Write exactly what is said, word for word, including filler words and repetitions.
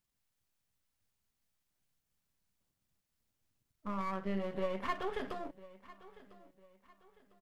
哦，对对对，它都是动，对，它都是动。